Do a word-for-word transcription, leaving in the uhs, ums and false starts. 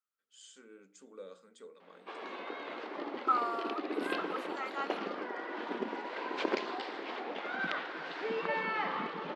是住了很久了吗？呃，小时候是在意大利。